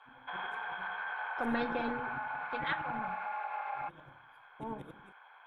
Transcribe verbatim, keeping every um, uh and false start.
Comment trên trên app không? Ồ.